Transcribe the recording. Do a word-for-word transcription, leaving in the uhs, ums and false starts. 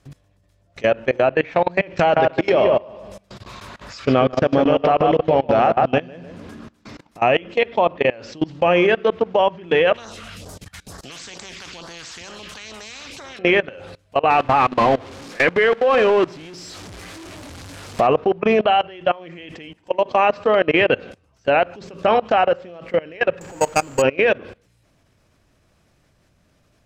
Quero pegar e deixar um recado aqui, ó. Esse final de semana eu tava no Congado, né? Aí o que acontece? Os banheiros do Tubal Vilela, não sei o que está acontecendo, não tem nem torneira pra lavar a mão. É vergonhoso isso. Fala pro blindado aí, dá um jeito aí de colocar umas torneiras. Será que custa tão caro assim uma torneira pra colocar no banheiro?